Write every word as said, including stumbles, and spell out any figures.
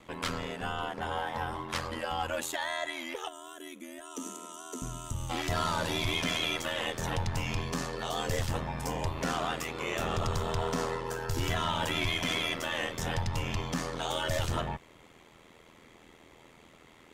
तेरा नाया यारो शहरी हार गया यारी भी मैं छड्डी नाले हथों प्यार गया यारी भी मैं छड्डी नाले हथ